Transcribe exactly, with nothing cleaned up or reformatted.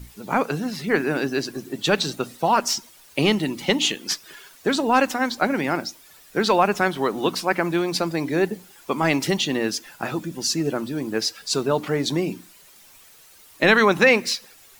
The Bible, this is here, it judges the thoughts and intentions. There's a lot of times, I'm going to be honest, there's a lot of times where it looks like I'm doing something good, but my intention is, I hope people see that I'm doing this so they'll praise me. And everyone thinks